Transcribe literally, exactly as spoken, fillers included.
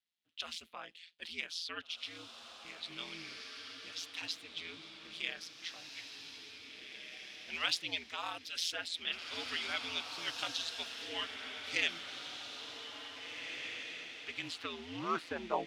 justified that he has searched you, he has known you, he has tested you, and he has tried you. And resting in God's assessment over you, having a clear conscience before him, begins to loosen the